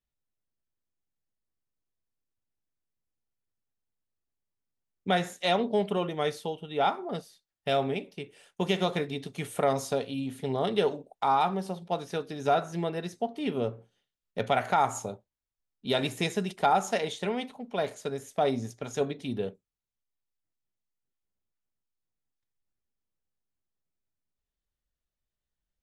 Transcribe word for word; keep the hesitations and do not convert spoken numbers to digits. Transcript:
Mas é um controle mais solto de armas? Realmente? Porque que eu acredito que França e Finlândia, o- a arma só podem ser utilizadas de maneira esportiva. É para caça. E a licença de caça é extremamente complexa nesses países para ser obtida.